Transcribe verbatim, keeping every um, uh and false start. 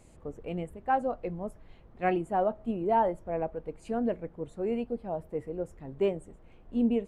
En este caso hemos realizado actividades para la protección del recurso hídrico que abastece los caldenses, invirtiendo